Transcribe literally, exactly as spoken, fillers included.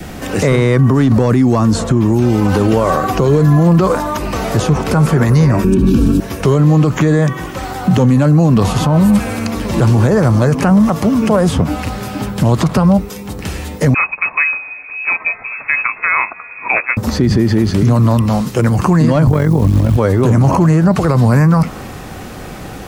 Everybody wants to rule the world. Todo el mundo, eso es tan femenino. Todo el mundo quiere dominar el mundo. Eso son las mujeres, las mujeres están a punto a eso. Nosotros estamos en... Sí, sí, sí, sí. No, no, no, tenemos que unirnos. No es juego, no es juego. Tenemos no. que unirnos porque las mujeres no...